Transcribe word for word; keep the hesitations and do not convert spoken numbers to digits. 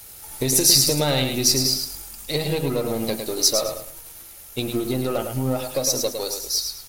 Este sistema de índices es regularmente actualizado, incluyendo las nuevas casas de apuestas.